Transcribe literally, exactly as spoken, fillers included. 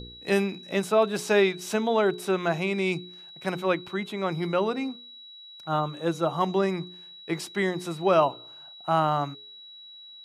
And, and so I'll just say, similar to Mahaney, I kind of feel like preaching on humility um, is a humbling experience as well. Um,